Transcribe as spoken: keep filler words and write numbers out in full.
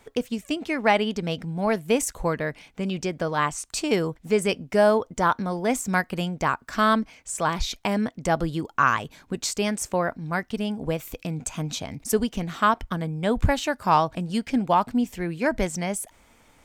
If you think you're ready to make more this quarter than you did the last two, visit go.melissmarketing.com slash MWI, which stands for Marketing with Intention. So we can hop on a no-pressure call and you can walk me through your business.